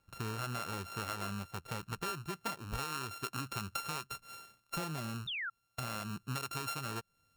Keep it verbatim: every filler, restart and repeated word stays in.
So I'm not really sure how long this will take, but there are different ways that you can take ketamine um, medication or